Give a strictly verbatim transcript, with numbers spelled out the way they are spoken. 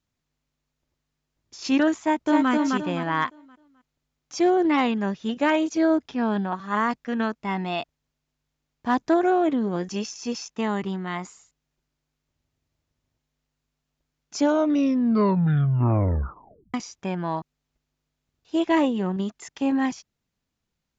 城里町では、町内の被害状況の把握のため、パトロールを実施しております。町民の皆しても、被害を見つけました。